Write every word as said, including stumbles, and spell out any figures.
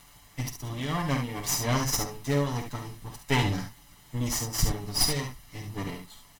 Estudió en la Universidad de Santiago de Compostela, licenciándose en Derecho.